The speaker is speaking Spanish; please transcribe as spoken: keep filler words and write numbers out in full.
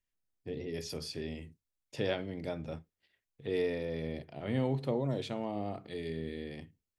Sí, eso sí. Sí, a mí me encanta. Eh, a mí me gusta una que se llama eh,